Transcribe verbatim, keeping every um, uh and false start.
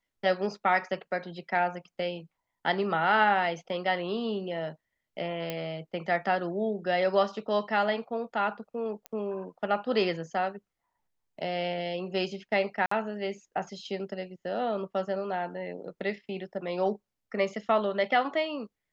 Tem alguns parques aqui perto de casa que tem animais, tem galinha, é, tem tartaruga. Eu gosto de colocar ela em contato com, com, com a natureza, sabe? É, em vez de ficar em casa, às vezes, assistindo televisão, não fazendo nada. Eu, eu prefiro também. Ou, que nem você falou, né? Que ela não tem.